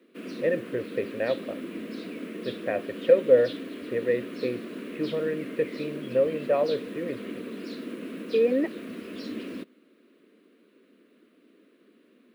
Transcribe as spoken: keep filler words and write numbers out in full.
and improve patient outcomes. This past October, they raised a two hundred fifteen million dollars Series B. In